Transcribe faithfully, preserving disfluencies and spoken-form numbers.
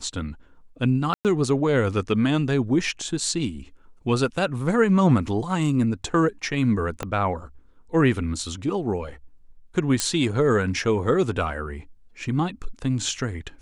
Boston, and neither was aware that the man they wished to see was at that very moment lying in the turret chamber at the Bower, or even Missus Gilroy. Could we see her and show her the diary, she might put things straight.